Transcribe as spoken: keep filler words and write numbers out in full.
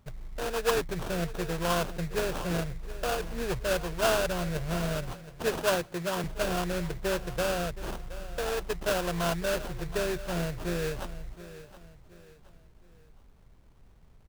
And it opens up to the lost condition that you have a right on your hand, just like the unfound in the book of Acts. At the tell of my message today, friends, is